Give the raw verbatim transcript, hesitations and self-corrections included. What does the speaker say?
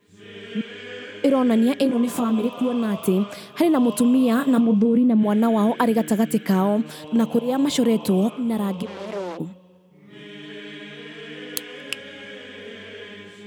Ironania ino ni family kuona ati hari na mutumia na muthuri na mwana wao ari gatagati kao na kuria macoretwo na rangi